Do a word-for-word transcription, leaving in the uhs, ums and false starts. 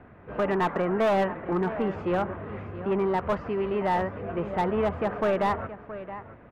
fueron a aprender un oficio, tienen la posibilidad de salir hacia afuera